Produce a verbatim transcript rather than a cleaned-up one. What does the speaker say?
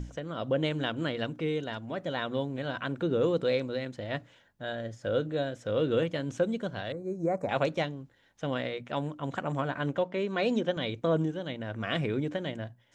sẽ nói bên em làm cái này làm kia, làm quá trời làm luôn, nghĩa là anh cứ gửi qua tụi em, tụi em sẽ uh, sửa sửa gửi cho anh sớm nhất có thể với giá cả phải chăng. Xong rồi ông ông khách ông hỏi là anh có cái máy như thế này, tên như thế này nè, mã hiệu như thế này nè,